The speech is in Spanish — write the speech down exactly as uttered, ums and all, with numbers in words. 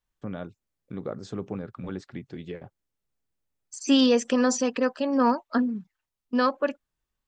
personal, en lugar de solo poner como el escrito y ya. Sí, es que no sé, creo que no. No,